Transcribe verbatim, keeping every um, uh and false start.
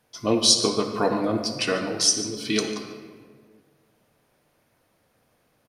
most of the prominent journals in the field.